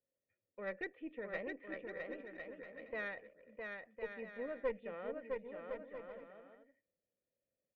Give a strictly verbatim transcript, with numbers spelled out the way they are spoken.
or a good teacher of any kind, that that if you do a good job, a good job,